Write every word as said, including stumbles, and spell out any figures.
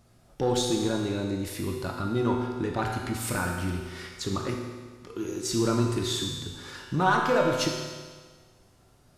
posto in grande grande difficoltà, almeno le parti più fragili, insomma è sicuramente il sud, ma anche la percezione